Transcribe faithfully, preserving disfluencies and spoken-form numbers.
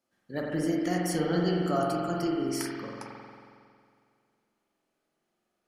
Rappresentazione del gotico tedesco.